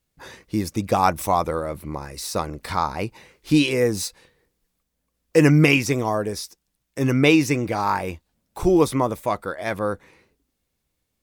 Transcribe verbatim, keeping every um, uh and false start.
He is the godfather of my son, Kai. He is an amazing artist, an amazing guy, coolest motherfucker ever.